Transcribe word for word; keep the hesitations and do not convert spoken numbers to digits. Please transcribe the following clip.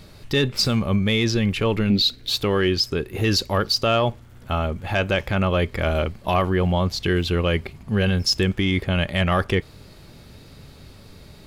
did some amazing children's stories that his art style uh, had that kind of like uh, Aw Real Monsters or like Ren and Stimpy kind of anarchic